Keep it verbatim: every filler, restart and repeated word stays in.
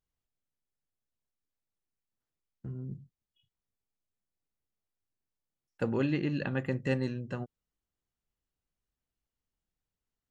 مم. طب قول لي ايه الاماكن تاني اللي انت ممكن.